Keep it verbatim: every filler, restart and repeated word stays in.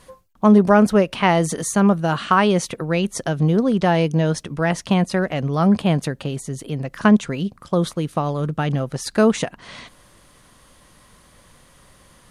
Well, New Brunswick has some of the highest rates of newly diagnosed breast cancer and lung cancer cases in the country, closely followed by Nova Scotia.